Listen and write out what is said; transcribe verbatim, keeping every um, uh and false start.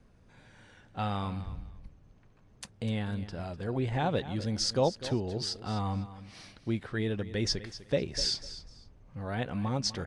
Um, and uh, there we have it. Using Sculpt Tools, um, we created a basic face, all right, a monster.